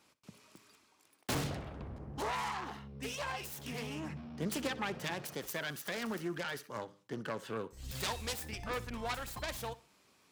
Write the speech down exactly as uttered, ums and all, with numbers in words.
The Ice King? Didn't you get my text? It said I'm staying with you guys. Well, didn't go through. Don't miss the Earth and Water special